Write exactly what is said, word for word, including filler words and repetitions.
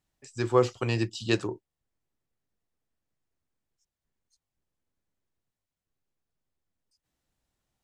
Des fois, je prenais des petits gâteaux.